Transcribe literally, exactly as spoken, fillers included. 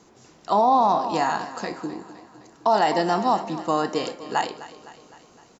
oh ya quite cool oh like the number of people that like